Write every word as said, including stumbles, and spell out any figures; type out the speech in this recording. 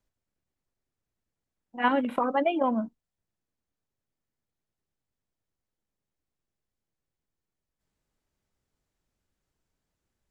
Não, de forma nenhuma.